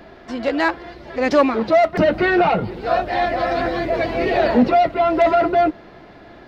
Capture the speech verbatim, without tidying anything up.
Jenna Ethiopia killer. Ethiopian government